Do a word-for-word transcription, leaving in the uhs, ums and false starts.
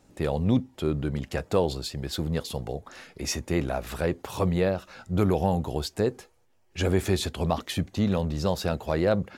C'était en août deux mille quatorze, si mes souvenirs sont bons, et c'était la vraie première de Laurent Grossetête. J'avais fait cette remarque subtile en disant « c'est incroyable,